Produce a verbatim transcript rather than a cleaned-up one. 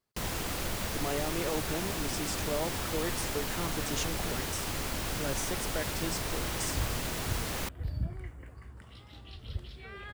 The Miami Open uses twelve courts for competition courts, plus six practice courts.